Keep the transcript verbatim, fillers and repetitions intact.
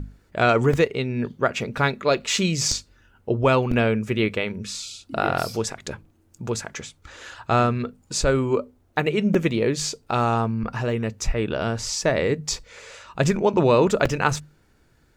Uh, Rivet in Ratchet and Clank. Like, she's a well-known video games uh, yes. voice actor, voice actress. Um, so, and in the videos, um, Helena Taylor said, "I didn't want the world. I didn't ask